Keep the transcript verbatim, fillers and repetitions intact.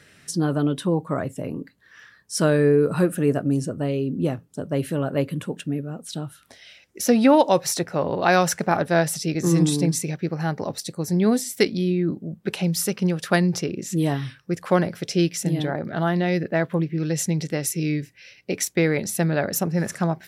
than a talker, I think. So hopefully that means that they, yeah, that they feel like they can talk to me about stuff. So your obstacle, I ask about adversity because it's mm. interesting to see how people handle obstacles. And yours is that you became sick in your twenties yeah. with chronic fatigue syndrome. Yeah. And I know that there are probably people listening to this who've experienced similar. It's something that's come up